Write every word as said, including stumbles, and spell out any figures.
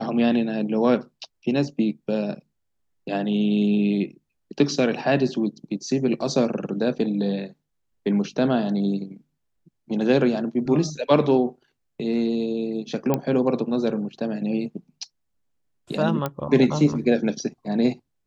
هم يعني أنا اللي هو في ناس بيبقى يعني بتكسر الحاجز وبتسيب الأثر ده في ال- في المجتمع يعني، من غير يعني بيبقوا اه. لسه برضه إيه، شكلهم حلو برضه بنظر المجتمع يعني ايه، يعني فاهمك اه برنسيس فاهمك. كده في نفسه يعني ايه.